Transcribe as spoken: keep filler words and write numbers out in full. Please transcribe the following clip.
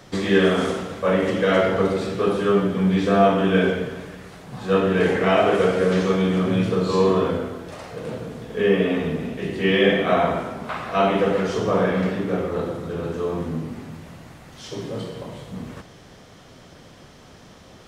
Si è parificato questa situazione di un disabile, disabile grave perché ha bisogno di un amministratore eh, e, e che ha, abita presso parenti per delle ragioni sopra.